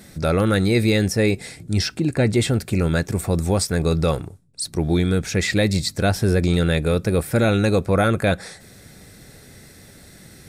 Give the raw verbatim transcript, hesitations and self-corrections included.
oddalona nie więcej niż kilkadziesiąt kilometrów od własnego domu. Spróbujmy prześledzić trasę zaginionego tego feralnego poranka